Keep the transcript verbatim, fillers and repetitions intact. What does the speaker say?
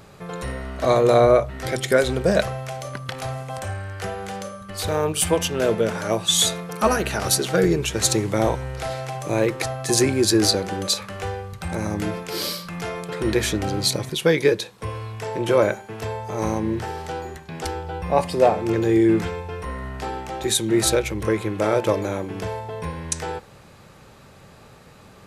I'll uh, catch you guys in a bit. So I'm just watching a little bit of House. I like House, it's very interesting about like diseases and um, conditions and stuff. It's very good. Enjoy it. Um, after that I'm going to do some research on Breaking Bad on um,